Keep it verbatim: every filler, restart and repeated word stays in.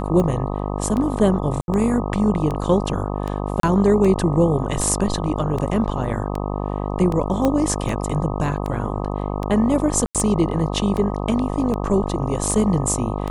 women, some of them of rare beauty and culture, found their way to Rome, especially under the Empire. They were always kept in the background and never succeeded in achieving anything approaching the ascendancy